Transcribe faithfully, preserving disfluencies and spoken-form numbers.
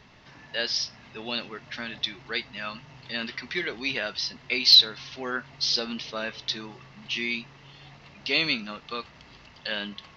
That's the one that we're trying to do right now. And the computer that we have is an Acer four seven five two G gaming notebook, and